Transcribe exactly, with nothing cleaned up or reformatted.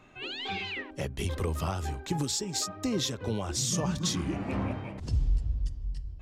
É bem provável que você esteja com a sorte.